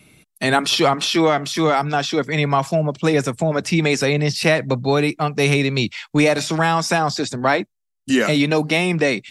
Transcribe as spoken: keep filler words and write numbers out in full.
And I'm sure, I'm sure, I'm sure, I'm not sure if any of my former players or former teammates are in this chat, but boy, they, um, they hated me. We had a surround sound system, right? Yeah. And you know, game day,